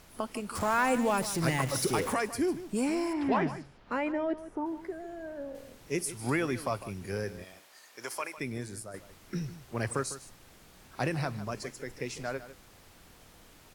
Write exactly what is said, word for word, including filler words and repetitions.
Fucking cried watching that I, shit. I cried too. Yeah. Twice. I know, it's so good. It's really fucking good, man. The funny thing is, is like, when I first, I didn't have much expectation out of it.